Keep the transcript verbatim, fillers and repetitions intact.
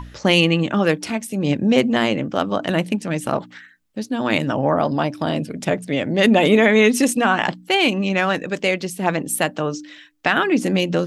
complaining, oh, they're texting me at midnight and blah, blah. And I think to myself, there's no way in the world my clients would text me at midnight. You know what I mean? It's just not a thing, you know, but they just haven't set those boundaries and made those